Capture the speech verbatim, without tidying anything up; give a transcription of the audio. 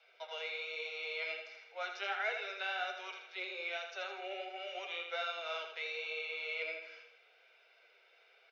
وجعلنا ذريته هم الباقين